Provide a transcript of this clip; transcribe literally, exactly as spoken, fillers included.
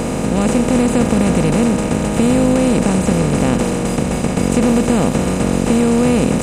워싱턴에서 보내드리는 브이오에이 방송입니다. 지금부터 브이오에이